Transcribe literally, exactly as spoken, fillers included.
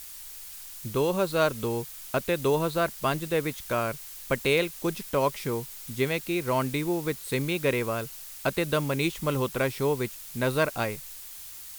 ਦੋ ਹਜ਼ਾਰ ਦੋ ਅਤੇ ਦੋ ਹਜ਼ਾਰ ਪੰਜ ਦੇ ਵਿਚਕਾਰ, ਪਟੇਲ ਕੁਝ ਟਾਕ ਸ਼ੋਅ ਜਿਵੇਂ ਕਿ ਰੌਨਡਿਵੂ ਵਿਦ ਸਿਮੀ ਗਰੇਵਾਲ ਅਤੇ ਦ ਮਨੀਸ਼ ਮਲਹੋਤਰਾ ਸ਼ੋਅ ਵਿੱਚ ਨਜ਼ਰ ਆਏ।